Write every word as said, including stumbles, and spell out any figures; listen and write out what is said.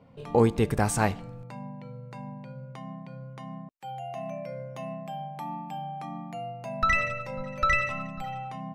おいてください。